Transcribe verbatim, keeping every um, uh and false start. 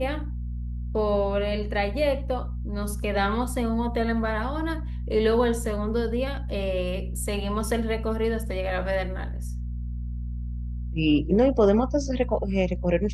por el trayecto, nos quedamos en un hotel en Barahona y luego el segundo día eh, seguimos el recorrido hasta llegar a Pedernales. Y no, y podemos entonces reco- eh, recorrer